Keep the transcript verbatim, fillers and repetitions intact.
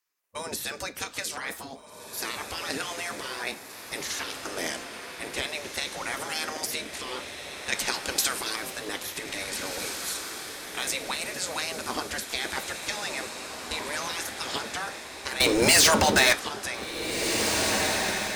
Boone simply took his rifle, sat up on a hill nearby, and shot the man, intending to take whatever animals he thought that could help him survive the next few days or weeks. As he waded his way into the hunter's camp after killing him, he realized that the hunter had a miserable day of hunting.